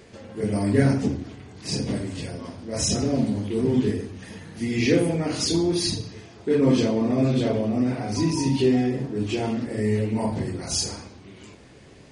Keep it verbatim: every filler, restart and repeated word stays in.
ولایت سپری کردن و سلام و درود ویژه و مخصوص به نوجوانان و جوانان عزیزی که به جمع ما پیوستند.